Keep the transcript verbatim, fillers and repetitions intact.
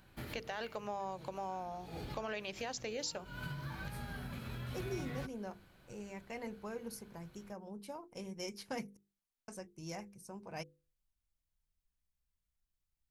¿Qué tal? ¿Cómo, cómo, cómo lo iniciaste y eso? Es lindo, es lindo. Eh, acá en el pueblo se practica mucho. Eh, de hecho, hay las actividades que son por ahí